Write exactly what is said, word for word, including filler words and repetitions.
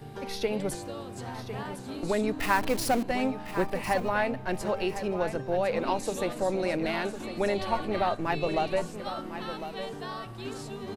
Exchange was, exchange was when you package something with the headline "Until eighteen was a boy" and also say formerly a man, when in talking about my beloved.